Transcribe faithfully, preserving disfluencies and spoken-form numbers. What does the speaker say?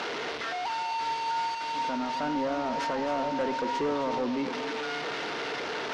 Karena kan ya saya dari kecil hobi